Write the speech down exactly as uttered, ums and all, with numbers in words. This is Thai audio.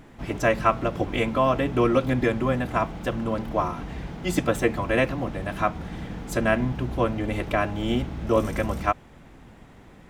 เห็นใจครับและผมเองก็ได้โดนลดเงินเดือนด้วยนะครับจำนวนกว่า ยี่สิบเปอร์เซ็นต์ ของรายได้ทั้งหมดเลยนะครับฉะนั้นทุกคนอยู่ในเหตุการณ์นี้โดนเหมือนกันหมดครับ